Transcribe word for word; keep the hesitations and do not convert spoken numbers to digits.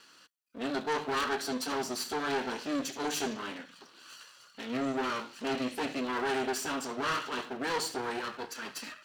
In the book, Robertson tells the story of a huge ocean liner. And you uh, may be thinking already, this sounds a lot like the real story of the Titanic.